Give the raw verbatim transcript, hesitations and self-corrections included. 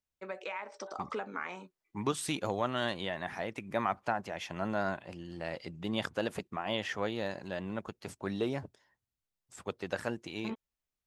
يبقى ايه، عارف تتأقلم معاه؟ بصي، هو انا يعني حياة الجامعة بتاعتي عشان انا ال- الدنيا اختلفت معايا شوية، لان انا كنت في كلية، فكنت دخلت مم. ايه